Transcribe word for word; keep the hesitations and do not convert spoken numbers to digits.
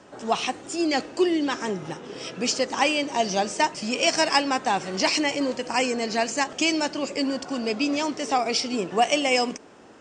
وحطينا كل ما عندنا باش تتعين الجلسة. في آخر المطاف نجحنا إنه تتعين الجلسة، كان مطروح إنه تكون ما بين يوم تسعة وعشرين وإلا يوم